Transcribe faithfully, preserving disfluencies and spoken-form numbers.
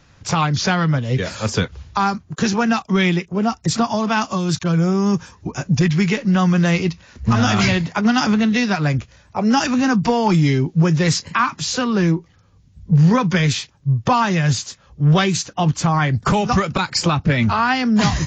time ceremony. Yeah, that's it. Um, because we're not really, we're not, it's not all about us going, oh, did we get nominated? No. I'm not even going to, I'm not even going to do that, Link. I'm not even going to bore you with this absolute rubbish, biased waste of time. Corporate not, backslapping. I am not